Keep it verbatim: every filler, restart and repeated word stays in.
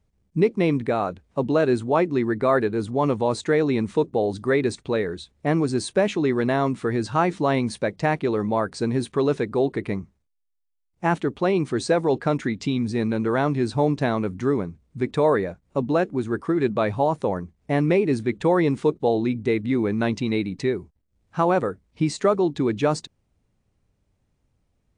Nicknamed God, Ablett is widely regarded as one of Australian football's greatest players and was especially renowned for his high-flying spectacular marks and his prolific goal-kicking. After playing for several country teams in and around his hometown of Drouin, Victoria, Ablett was recruited by Hawthorn and made his Victorian Football League debut in nineteen eighty-two. However, he struggled to adjust